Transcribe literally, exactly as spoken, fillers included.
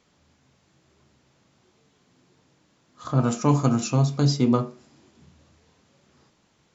хорошо хорошо спасибо